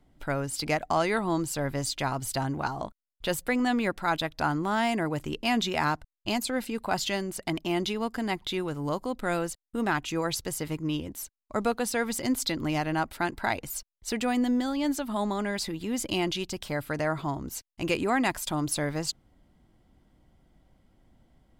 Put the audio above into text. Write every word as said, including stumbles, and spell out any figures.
pros to get all your home service jobs done well. Just bring them your project online or with the Angie app, answer a few questions, and Angie will connect you with local pros who match your specific needs. Or book a service instantly at an upfront price. So join the millions of homeowners who use Angie to care for their homes and get your next home service